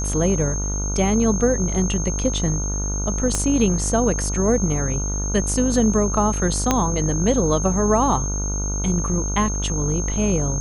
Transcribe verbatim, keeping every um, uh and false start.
Later, Daniel Burton entered the kitchen, a proceeding so extraordinary that Susan broke off her song in the middle of a hurrah and grew actually pale.